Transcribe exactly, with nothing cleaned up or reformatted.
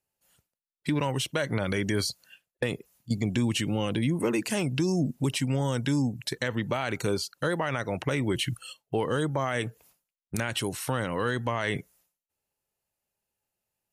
People don't respect now. They just think you can do what you want to do. You really can't do what you want to do to everybody because everybody not going to play with you, or everybody not your friend, or everybody